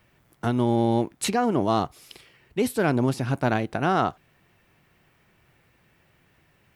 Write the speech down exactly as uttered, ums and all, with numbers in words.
あの違うのはレストランでもし働いたら